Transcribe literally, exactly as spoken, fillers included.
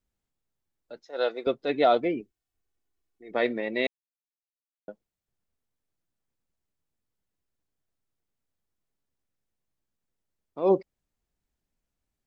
अच्छा, रवि गुप्ता की आ गई। नहीं भाई, मैंने। ओके।